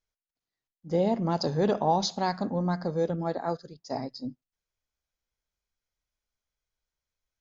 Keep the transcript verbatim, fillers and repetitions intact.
Dêr moatte hurde ôfspraken oer makke wurde mei de autoriteiten.